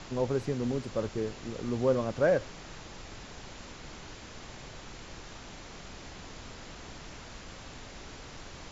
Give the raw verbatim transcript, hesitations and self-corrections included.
están ofreciendo mucho para que lo, lo vuelvan a traer.